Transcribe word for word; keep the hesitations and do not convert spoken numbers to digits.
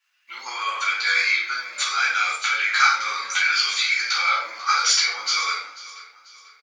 Nur wird er eben von einer völlig anderen Philosophie getragen als der unseren.